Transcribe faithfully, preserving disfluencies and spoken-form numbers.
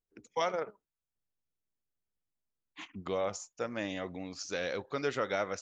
Fora, gosto também. Alguns. É, eu, quando eu jogava